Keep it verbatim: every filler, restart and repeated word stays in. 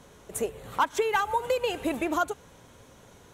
আর সেই রাম মন্দির নিয়ে ফের বিভাজন।